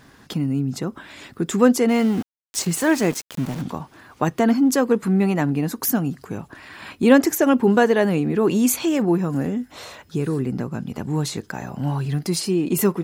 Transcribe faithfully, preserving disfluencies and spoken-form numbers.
지키는 의미죠. 그리고 두 번째는 질서를 잘 지킨다는 거. 왔다는 흔적을 분명히 남기는 속성이 있고요. 이런 특성을 본받으라는 의미로 이 세 개의 모형을 예로 올린다고 합니다. 무엇일까요? 어, 이런 뜻이 있었군요.